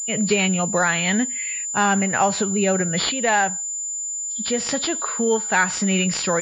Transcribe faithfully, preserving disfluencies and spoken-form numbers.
Daniel Bryan, um, and also Lyoto Machida. Just such a cool, fascinating story.